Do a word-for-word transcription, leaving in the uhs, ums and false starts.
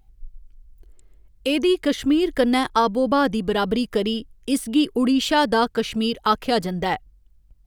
एह्‌दी कश्मीर कन्नै आबोब्हा दी बराबरी करी इसगी ओडिशा दा कश्मीर आखेआ जंदा ऐ।